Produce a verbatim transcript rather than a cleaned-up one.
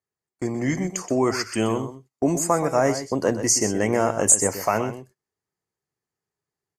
Genügend hohe Stirn, umfangreich und ein bisschen länger als der Fang.